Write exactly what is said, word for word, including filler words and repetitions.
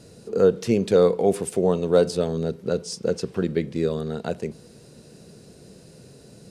a team to oh for four in the red zone, that, that's, that's a pretty big deal, and I think